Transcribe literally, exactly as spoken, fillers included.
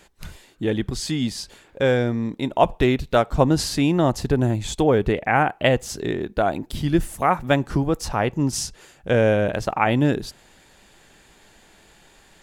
Ja, lige præcis. Øhm, en update, der er kommet senere til den her historie, det er, at øh, der er en kilde fra Vancouver Titans, øh, altså egne